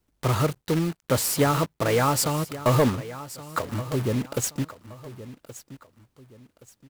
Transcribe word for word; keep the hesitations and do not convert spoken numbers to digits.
प्रहर्तुं तस्याः प्रयासात् अहं कम्पयन् अस्मि।